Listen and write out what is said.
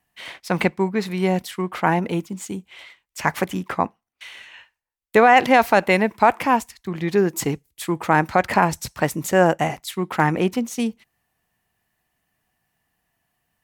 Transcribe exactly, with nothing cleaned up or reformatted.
som kan bookes via True Crime Agency. Tak fordi I kom. Det var alt her for denne podcast. Du lyttede til True Crime Podcast, præsenteret af True Crime Agency.